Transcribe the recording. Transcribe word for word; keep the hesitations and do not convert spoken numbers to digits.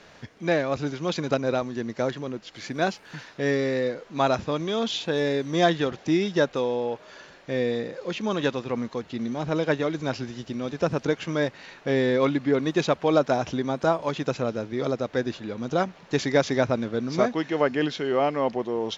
Ναι, ο αθλητισμός είναι τα νερά μου γενικά, όχι μόνο της πισίνας. Ε, μαραθώνιος, ε, μία γιορτή για το... Ε, όχι μόνο για το δρομικό κίνημα, θα λέγα για όλη την αθλητική κοινότητα. Θα τρέξουμε ε, Ολυμπιονίκες από όλα τα αθλήματα, όχι τα σαράντα δύο, αλλά τα πέντε χιλιόμετρα και σιγά σιγά θα ανεβαίνουμε. Σ' ακούει και ο Βαγγέλης ο Ιωάννου από το